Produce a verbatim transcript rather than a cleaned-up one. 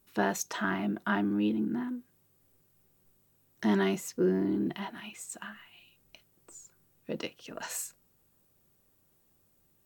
first time I'm reading them. And I swoon and I sigh. It's ridiculous.